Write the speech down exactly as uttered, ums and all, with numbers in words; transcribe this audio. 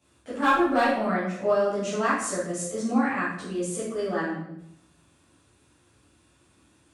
The proper bright orange, oiled and shellacked surface is more apt to be a sickly lemon.